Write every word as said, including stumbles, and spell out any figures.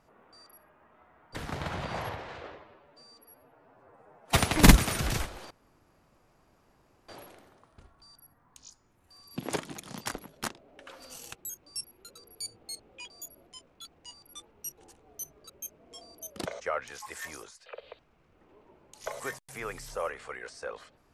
Charges diffused. Quit feeling sorry for yourself.